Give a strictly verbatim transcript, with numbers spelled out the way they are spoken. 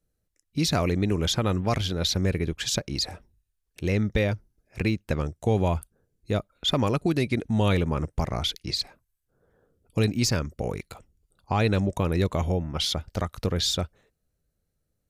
Isä oli minulle sanan varsinaisessa merkityksessä isä. Lempeä, riittävän kova ja samalla kuitenkin maailman paras isä. Olin isän poika, aina mukana joka hommassa, traktorissa,